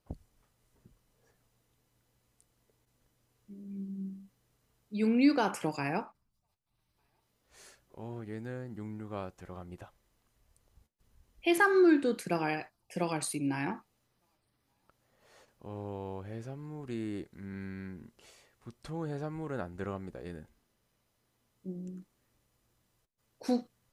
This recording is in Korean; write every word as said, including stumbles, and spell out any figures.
음. 육류가 들어가요? 어, 얘는 육류가 들어갑니다. 해산물도 들어갈, 들어갈 수 있나요? 어, 해산물이 음, 보통 해산물은 안 들어갑니다. 얘는 음. 국,